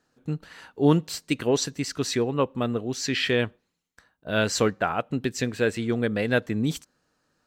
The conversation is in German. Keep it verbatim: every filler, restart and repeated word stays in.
Und die große Diskussion, ob man russische äh, Soldaten bzw. junge Männer, die nicht